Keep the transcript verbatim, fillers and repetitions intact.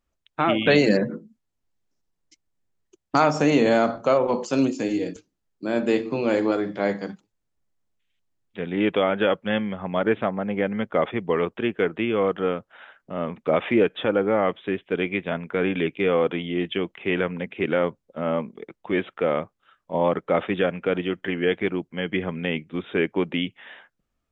हाँ सही कि है। हाँ सही है, आपका ऑप्शन भी सही है। मैं देखूंगा एक बार ट्राई करके। चलिए, तो आज आपने हमारे सामान्य ज्ञान में काफी बढ़ोतरी कर दी, और अ, काफी अच्छा लगा आपसे इस तरह की जानकारी लेके। और ये जो खेल हमने खेला क्विज का, और काफी जानकारी जो ट्रिविया के रूप में भी हमने एक दूसरे को दी,